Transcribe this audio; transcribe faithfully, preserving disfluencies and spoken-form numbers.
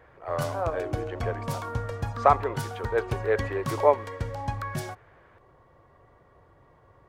აი ჯიმ კერისთან. სამ ფილმს გიჩვენეთ, ერთი ერთი იყო